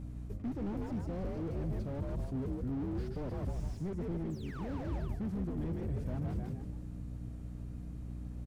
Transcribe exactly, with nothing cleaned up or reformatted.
fünfundneunzig E M-Tag für Blue Sport. Wir befinden uns fünfhundert Meter entfernt